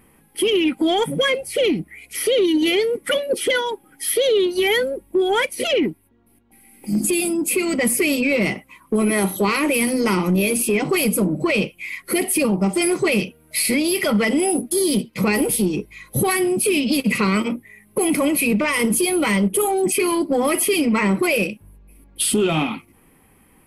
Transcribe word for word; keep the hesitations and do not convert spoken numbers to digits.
举国欢庆，喜迎中秋，喜迎国庆。金秋的岁月，我们华联老年协会总会和九个分会、十一个文艺团体欢聚一堂，共同举办今晚中秋国庆晚会。是啊，